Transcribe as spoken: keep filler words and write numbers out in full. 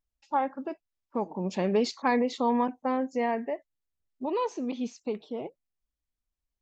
Farkı da çokmuş. Yani beş kardeş olmaktan ziyade. Bu nasıl bir his peki?